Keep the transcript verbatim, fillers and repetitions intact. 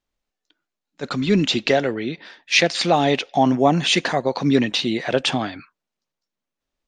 The Community Gallery sheds light on one Chicago community at a time.